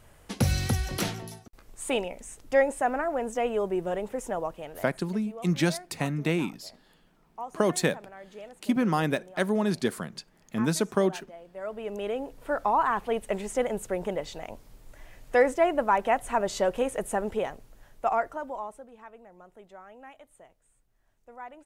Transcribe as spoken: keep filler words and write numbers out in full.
Seniors, during Seminar Wednesday, you will be voting for snowball candidates. Effectively in just ten days. Pro tip, keep in mind that everyone is different. In this approach, there will be a meeting for all athletes interested in spring conditioning. Thursday, the Vikettes have a showcase at seven p m The Art Club will also be having their monthly drawing night at six. The writing